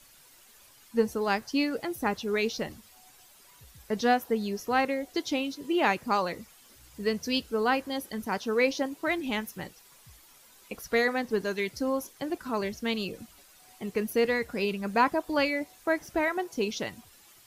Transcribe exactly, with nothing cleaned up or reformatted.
Then select Hue and Saturation. Adjust the Hue slider to change the eye color. Then tweak the lightness and saturation for enhancement. Experiment with other tools in the Colors menu, and consider creating a backup layer for experimentation.